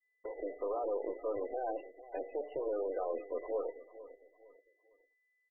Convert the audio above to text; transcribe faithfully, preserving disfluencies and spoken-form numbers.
Serato confirming that at fifteen million dollars per quarter.